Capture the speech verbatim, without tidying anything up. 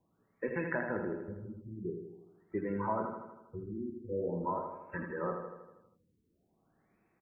Es el caso de Stephen Hall, Lee o Moss, entre otros.